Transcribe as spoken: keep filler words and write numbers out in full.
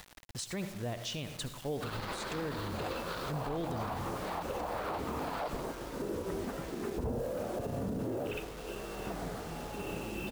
The strength of that chant took hold of him, stirred him, emboldened him.